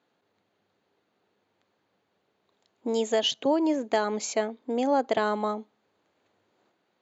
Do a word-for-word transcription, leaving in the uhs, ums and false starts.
ни за что не сдамся мелодрама